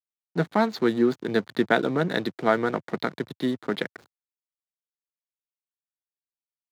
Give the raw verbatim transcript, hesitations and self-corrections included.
The funds were used in the development and deployment of productivity projects.